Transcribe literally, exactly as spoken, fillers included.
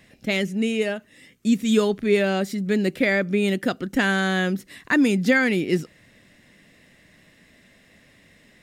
Tanzania, Ethiopia. She's been to the Caribbean a couple of times. I mean, Journey is